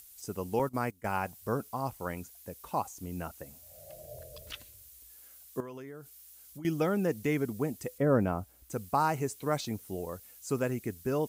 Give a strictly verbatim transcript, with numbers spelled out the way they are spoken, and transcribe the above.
to the Lord my God burnt offerings that cost me nothing. Earlier, we learned that David went to Araunah to buy his threshing floor so that he could build